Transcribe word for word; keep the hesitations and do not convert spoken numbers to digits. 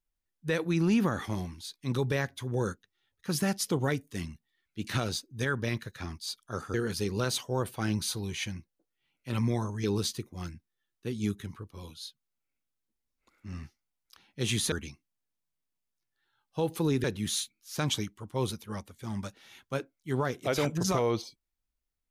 that we leave our homes and go back to work because that's the right thing, because their bank accounts are hurt. There is a less horrifying solution and a more realistic one that you can propose. Hmm. As you said, hopefully that you essentially propose it throughout the film, but but you're right. It's, I don't propose.